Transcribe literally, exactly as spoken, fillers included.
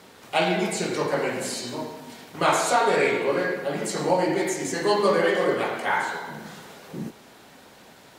all'inizio gioca malissimo, ma sa le regole, all'inizio muove i pezzi secondo le regole da caso.